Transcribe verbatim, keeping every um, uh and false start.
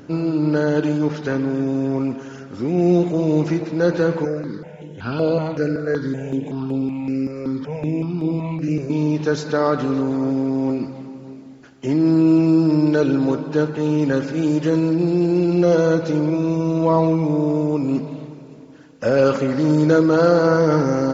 النار يفتنون ذوقوا فتنتكم هذا الذي كنتم به تستعجلون إن المتقين في جنات وعيون آخذين ما